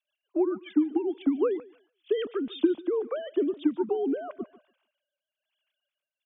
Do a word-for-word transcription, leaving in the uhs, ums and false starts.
Or too little too late. San Francisco back in the Super Bowl now.